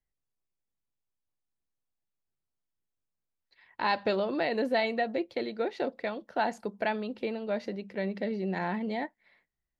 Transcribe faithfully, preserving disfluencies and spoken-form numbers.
Ah, pelo menos, ainda bem que ele gostou, porque é um clássico. Pra mim, quem não gosta de Crônicas de Nárnia.